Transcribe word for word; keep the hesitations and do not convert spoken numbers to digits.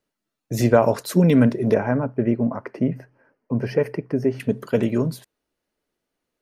Sie war auch zunehmend in der Heimatbewegung aktiv und beschäftigte sich mit Religionsphilosophie.